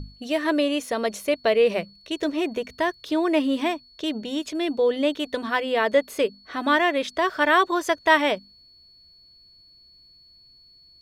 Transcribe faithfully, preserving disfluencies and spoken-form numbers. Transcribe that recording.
यह मेरी समझ से परे है कि तुम्हें दिखता क्यों नहीं है कि बीच में बोलने की तुम्हारी आदत से हमारा रिश्ता खराब हो सकता है।